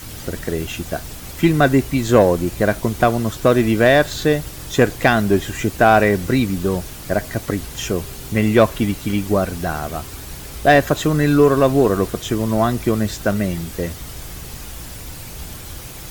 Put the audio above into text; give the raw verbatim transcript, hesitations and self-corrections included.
per crescita. Film ad episodi che raccontavano storie diverse cercando di suscitare brivido e raccapriccio negli occhi di chi li guardava. Beh, facevano il loro lavoro, lo facevano anche onestamente.